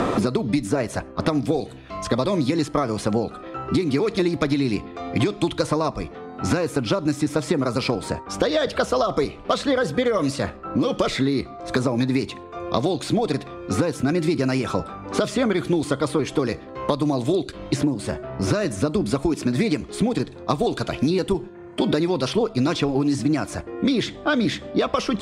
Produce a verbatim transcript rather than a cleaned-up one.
Задуг бить зайца, а там волк. С кабаном еле справился волк. Деньги отняли и поделили. Идет тут косолапый. Заяц от жадности совсем разошелся. «Стоять, косолапый! Пошли разберемся!» «Ну, пошли!» — сказал медведь. А волк смотрит, заяц на медведя наехал. «Совсем рехнулся косой, что ли?» — подумал волк и смылся. Заяц за дуб заходит с медведем, смотрит, а волка-то нету. Тут до него дошло, и начал он извиняться. «Миш, а Миш, я пошутил.